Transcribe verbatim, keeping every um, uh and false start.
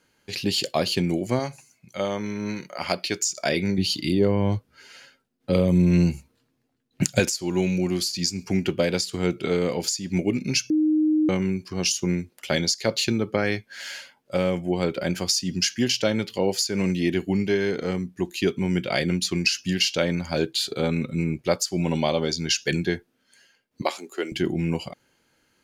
Tatsächlich Arche Nova ähm, hat jetzt eigentlich eher ähm, als Solo-Modus diesen Punkt dabei, dass du halt äh, auf sieben Runden spielst. Ähm, du hast so ein kleines Kärtchen dabei, äh, wo halt einfach sieben Spielsteine drauf sind und jede Runde äh, blockiert man mit einem so einen Spielstein halt äh, einen Platz, wo man normalerweise eine Spende machen könnte, um noch